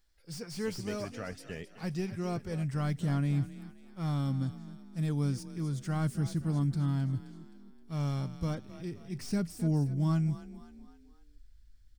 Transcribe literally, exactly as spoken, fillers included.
Seriously, so make it a dry state. I did grow up in a dry county, um, and it was it was dry for a super long time. Uh, but it, except for one